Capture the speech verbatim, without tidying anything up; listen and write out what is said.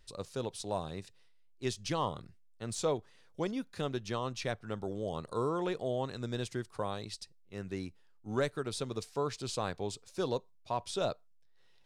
of Philip's life is John. And so when you come to John chapter number one, early on in the ministry of Christ, in the record of some of the first disciples, Philip pops up.